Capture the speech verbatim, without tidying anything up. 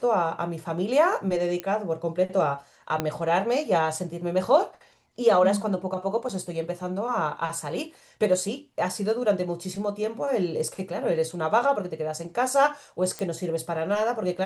a, a mi familia, me he dedicado por completo a, a mejorarme y a sentirme mejor. Y ahora es Mm. cuando poco a poco pues estoy empezando a, a salir. Pero sí, ha sido durante muchísimo tiempo el, es que claro, eres una vaga porque te quedas en casa o es que no sirves para nada porque claro,